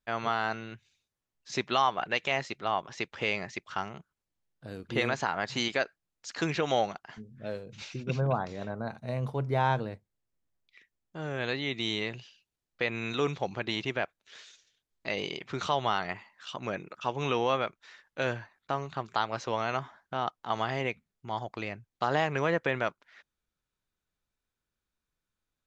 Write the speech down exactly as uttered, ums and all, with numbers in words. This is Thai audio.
ประมาณสิบรอบอ่ะได้แก้สิบรอบสิบเพลงอ่ะสิบครั้งเออพี่ก็เพลงละสามนาทีก็ครึ่งชั่วโมงอ่ะเออพี่ก็ไม่ไหวอันนั้นอะแม่งโคตรยากเลยเออแล้วอยู่ดีเป็นรุ่นผมพอดีที่แบบไอ้เพิ่งเข้ามาไงเขาเหมือนเขาเพิ่งรู้ว่าแบบเออต้องทำตามกระทรวงแล้วเนาะก็เอามาให้เด็กม .หก เรียนตอนแรกนึกว่าจะเป็นแบบ